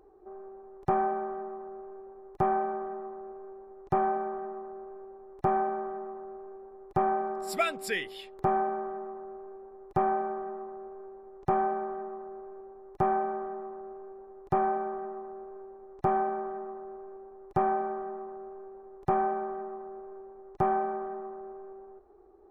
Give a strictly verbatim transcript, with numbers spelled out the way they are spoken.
zwanzig.